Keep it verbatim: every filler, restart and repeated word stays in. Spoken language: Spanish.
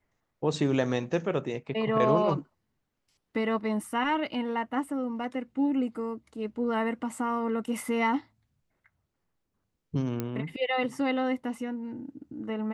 Posiblemente, pero tienes que escoger Pero, uno. pero pensar en la taza de un váter público que pudo haber pasado lo que sea, Mm, prefiero el suelo de estación del